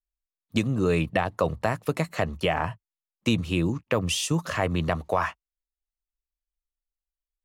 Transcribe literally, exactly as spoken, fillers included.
những người đã cộng tác với các hành giả tìm hiểu trong suốt hai mươi năm qua.